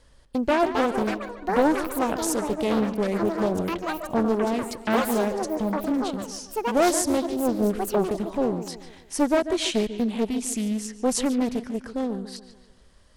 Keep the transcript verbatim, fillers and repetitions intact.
In bad weather, both flaps of the gangway would lowered, on the right and left on hinges, thus making a roof over the hold, so that the ship in heavy seas was hermetically closed.